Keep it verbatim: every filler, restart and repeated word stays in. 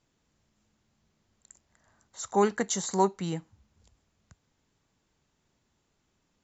сколько число пи